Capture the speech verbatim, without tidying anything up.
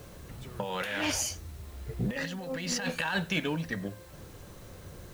Ωραία. Yes. Δεν χρησιμοποίησα καν την ulti μου.